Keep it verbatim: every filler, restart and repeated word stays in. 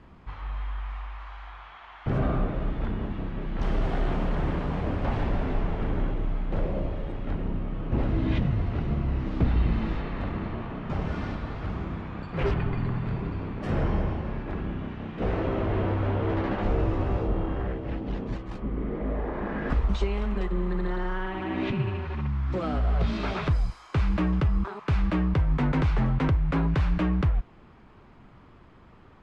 Jam the night club.